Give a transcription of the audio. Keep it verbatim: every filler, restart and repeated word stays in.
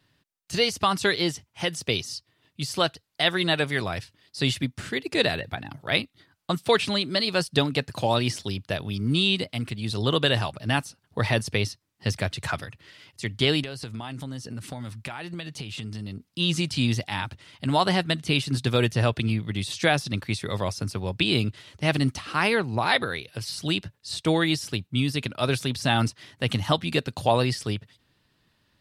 Today's sponsor is Headspace. You slept every night of your life, so you should be pretty good at it by now, right? Unfortunately, many of us don't get the quality sleep that we need and could use a little bit of help, and that's where Headspace has got you covered. It's your daily dose of mindfulness in the form of guided meditations in an easy-to-use app. And while they have meditations devoted to helping you reduce stress and increase your overall sense of well-being, they have an entire library of sleep stories, sleep music, and other sleep sounds that can help you get the quality sleep